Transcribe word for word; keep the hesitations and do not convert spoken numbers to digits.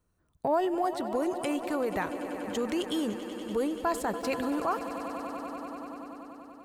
ᱚᱞ ᱢᱚᱸᱡᱽ ᱵᱟᱹᱧ ᱟᱹᱭᱠᱟᱹᱣ ᱮᱫᱟ᱾ ᱡᱩᱫᱤ ᱤᱧ ᱵᱟᱹᱧ ᱯᱟᱥᱟ ᱪᱮᱫ ᱦᱩᱭᱩᱜᱼᱟ?